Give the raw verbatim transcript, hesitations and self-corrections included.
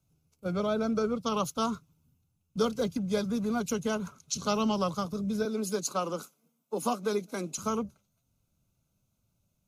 Öbür ailem de öbür tarafta. Dört ekip geldi, bina çöker. Çıkaramadılar, kalktık. Biz elimizle çıkardık. Ufak delikten çıkarıp